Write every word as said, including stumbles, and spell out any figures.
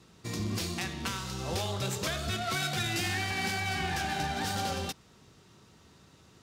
And I wanna spend